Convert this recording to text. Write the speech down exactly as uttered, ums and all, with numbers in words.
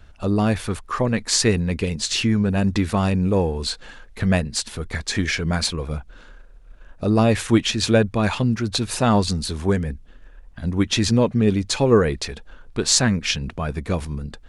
a life of chronic sin against human and divine laws, commenced for Katusha Maslova, a life which is led by hundreds of thousands of women, and which is not merely tolerated but sanctioned by the government,